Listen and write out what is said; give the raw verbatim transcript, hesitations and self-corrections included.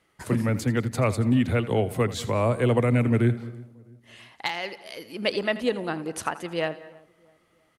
Fordi man tænker, det tager så ni et halvt år, før de svarer. Eller hvordan er det med det? Uh, ja, man bliver nogle gange lidt træt, det vil jeg